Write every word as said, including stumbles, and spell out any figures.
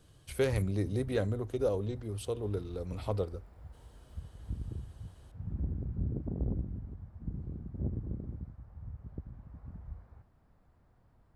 مش فاهم ليه, ليه بيعملوا كده او ليه بيوصلوا للمنحدر ده.